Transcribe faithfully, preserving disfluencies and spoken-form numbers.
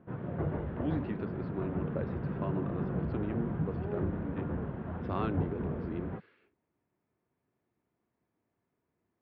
positiv das ist, mal nur dreißig zu fahren und alles aufzunehmen, was sich dann in den Zahlen, die wir dort sehen,